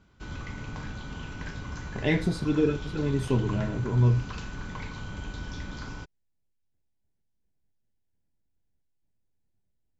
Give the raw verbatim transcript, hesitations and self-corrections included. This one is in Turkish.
En kısa sürede öğrenirsen en iyisi olur yani. Onu